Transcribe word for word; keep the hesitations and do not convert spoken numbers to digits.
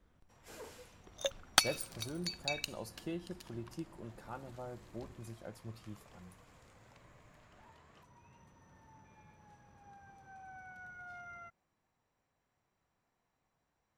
Selbst Persönlichkeiten aus Kirche, Politik und Karneval boten sich als Motiv an.